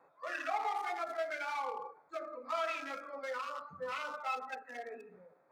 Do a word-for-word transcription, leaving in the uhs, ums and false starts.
उन लोगों से नजरें मिलाओ जो तुम्हारी नजरों में आंख में आंख डालकर कह रही है